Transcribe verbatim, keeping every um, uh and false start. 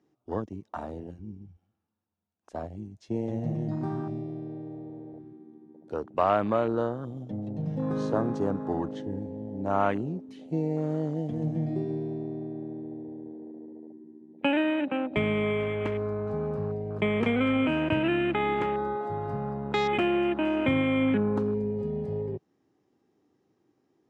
我的爱人，再见。Goodbye, my love， 相见不知哪一天。